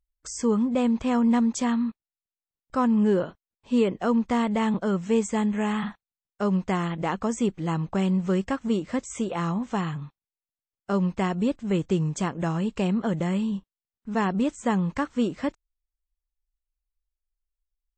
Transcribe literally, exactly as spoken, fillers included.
xuống đem theo năm trăm con ngựa. Hiện ông ta đang ở Vejanra. Ông ta đã có dịp làm quen với các vị khất sĩ áo vàng. Ông ta biết về tình trạng đói kém ở đây, và biết rằng các vị khất